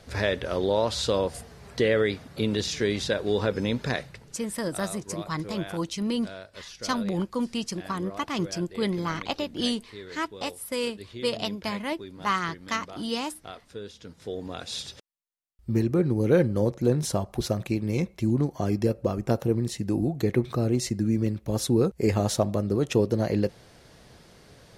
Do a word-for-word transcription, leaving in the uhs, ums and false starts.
Had a loss of dairy industries that will have an impact. Trên Sở Giao dịch Chứng khoán Thành phố Hồ Chí Minh, trong bốn công ty chứng khoán phát hành chứng quyền là ét ét i, hát ét xê, vê en Direct và ca i ét. Melbourne නුවර නෝර්ත්ලන්ඩ් සාප්පු සංකීර්ණයේ තියුණු ආයුධයක් භාවිතා කරමින් සිදු වූ ගැටුම්කාරී සිදුවීමෙන් පසුව ඒ හා සම්බන්ධව චෝදනා එල්ල